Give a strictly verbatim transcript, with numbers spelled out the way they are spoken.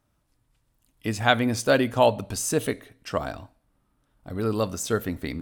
is having a study called the Pacific Trial. I really love the surfing theme.